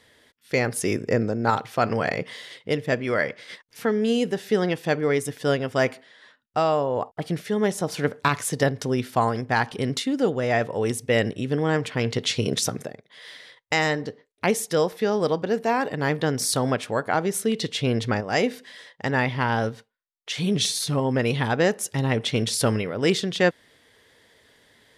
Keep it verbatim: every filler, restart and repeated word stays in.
fancy in the not fun way in February. For me, the feeling of February is a feeling of like, oh, I can feel myself sort of accidentally falling back into the way I've always been, even when I'm trying to change something. And I still feel a little bit of that. And I've done so much work, obviously, to change my life. And I have changed so many habits and I've changed so many relationships.